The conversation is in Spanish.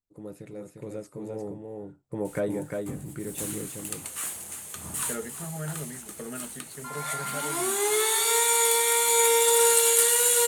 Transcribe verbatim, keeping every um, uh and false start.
cómo hacer las cosas como, como, como caiga, caiga, un piro chambón, chambón. Creo que es más o menos lo mismo, por lo menos si, si un profesor es malo,